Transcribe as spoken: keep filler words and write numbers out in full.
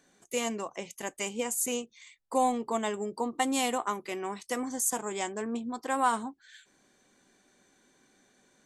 compartiendo estrategias sí con, con algún compañero, aunque no estemos desarrollando el mismo trabajo,